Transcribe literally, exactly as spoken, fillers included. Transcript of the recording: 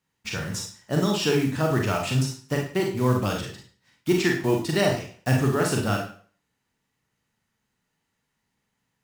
Insurance, and they'll show you coverage options that fit your budget. Get your quote today at Progressive dot com.